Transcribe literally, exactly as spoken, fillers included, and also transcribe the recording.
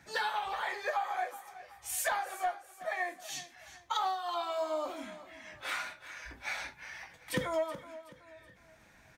No, I lost! Son of a bitch! Oh! Two